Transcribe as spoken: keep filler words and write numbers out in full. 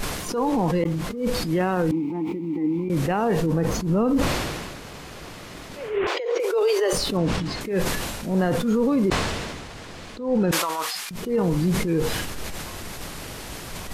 sans en réalité qu'il y a une vingtaine d'années d'âge au maximum. Catégorisation, puisque on a toujours eu des taux, même dans l'Antiquité, on dit que